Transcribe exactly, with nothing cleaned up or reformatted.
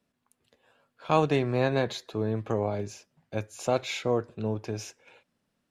How they managed to improvise at such short notice